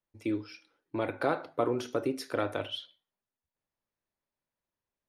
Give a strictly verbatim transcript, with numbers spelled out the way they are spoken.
distintius, marcat per uns petits cràters.